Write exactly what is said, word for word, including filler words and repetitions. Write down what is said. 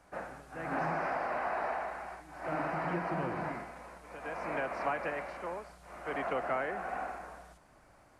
vier zu null. Unterdessen der zweite Eckstoß für die Türkei.